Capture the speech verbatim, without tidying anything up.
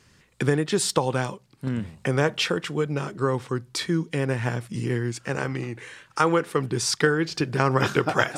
And then it just stalled out. Mm. And that church would not grow for two and a half years. And I mean, I went from discouraged to downright depressed.